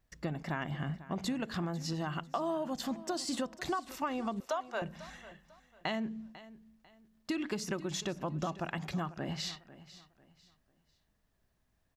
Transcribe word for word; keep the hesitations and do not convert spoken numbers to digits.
te kunnen krijgen. Want natuurlijk gaan mensen zeggen, oh wat fantastisch, wat knap van je, wat dapper. En natuurlijk is er ook een stuk wat dapper en knap is.